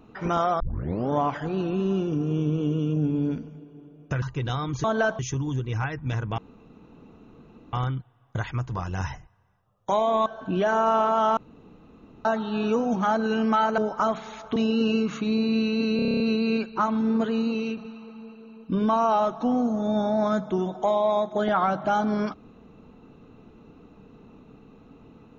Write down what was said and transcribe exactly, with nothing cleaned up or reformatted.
तरह के नाम से शुरू जो निहायत मेहरबान रहमत वाला है। या अय्युहल मलउ अफ्ती फी अम्री मा कुन्तु क़ातिअतन